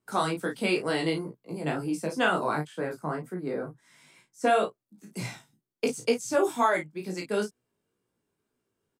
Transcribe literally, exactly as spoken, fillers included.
calling for Caitlin. And, you know, he says, no, actually, I was calling for you. So it's it's so hard because it goes